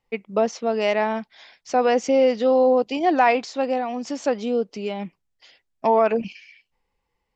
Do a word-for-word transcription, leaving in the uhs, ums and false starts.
बस वगैरह सब ऐसे जो होती है ना लाइट्स वगैरह उनसे सजी होती है। और